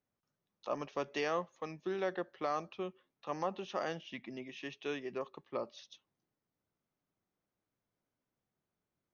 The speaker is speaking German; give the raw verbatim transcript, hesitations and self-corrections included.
Damit war der von Wilder geplante dramatische Einstieg in die Geschichte jedoch geplatzt.